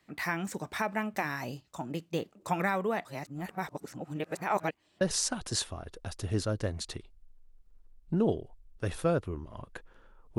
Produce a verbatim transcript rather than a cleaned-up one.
ทั้งสุขภาพร่างกายของเด็กๆของเราด้วย They're satisfied as to his identity, nor, they further remark,